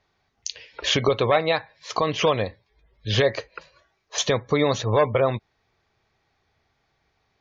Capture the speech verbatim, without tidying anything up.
Przygotowania skończone, rzekł, wstępując w obręb